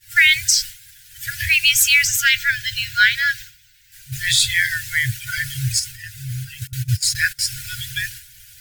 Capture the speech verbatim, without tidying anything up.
Print from previous years aside from the new lineup? This year we've kind of expanded the stats a little bit.